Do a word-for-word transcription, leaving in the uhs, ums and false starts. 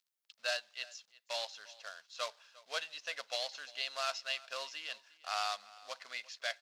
that it's Balser's turn. So what did you think of Balser's game last night, Pilsy, and um, what can we expect